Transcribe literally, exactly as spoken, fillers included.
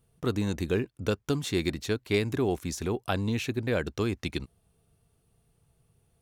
പ്രതിനിധികൾ ദത്തം ശേഖരിച്ച് കേന്ദ്ര ഓഫീസിലോ അന്വേഷകന്റെ അടുത്തോ എത്തിക്കുന്നു.